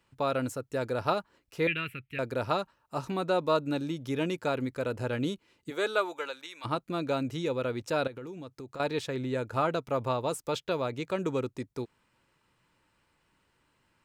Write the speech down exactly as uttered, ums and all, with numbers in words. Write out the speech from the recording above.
ಚಂಪಾರಣ್ ಸತ್ಯಾಗ್ರಹ, ಖೇಡಾ ಸತ್ಯಾಗ್ರಹ, ಅಹ್ಮದಾಬಾದ್ ನಲ್ಲಿ ಗಿರಣಿ ಕಾರ್ಮಿಕರ ಧರಣಿ ಇವೆಲ್ಲವುಗಳಲ್ಲಿ ಮಹಾತ್ಮ ಗಾಂಧೀ ಅವರ ವಿಚಾರಗಳು ಮತ್ತು ಕಾರ್ಯಶೈಲಿಯ ಗಾಢ ಪ್ರಭಾವ ಸ್ಪಷ್ಟವಾಗಿ ಕಂಡುಬರುತ್ತಿತ್ತು.